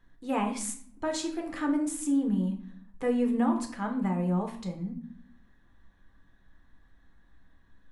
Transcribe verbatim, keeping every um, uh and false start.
Yes, but you can come and see me, though you've not come very often.